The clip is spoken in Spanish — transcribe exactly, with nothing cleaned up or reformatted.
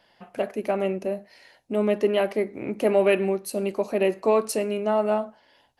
prácticamente. No me tenía que, que mover mucho, ni coger el coche, ni nada.